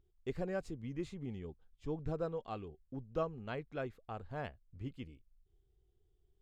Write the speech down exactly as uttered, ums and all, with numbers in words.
এখানে আছে বিদেশি বিনিয়োগ, চোখধাঁধানো আলো, উদ্দাম নাইট লাইফ আর হ্যাঁ, ভিখিরি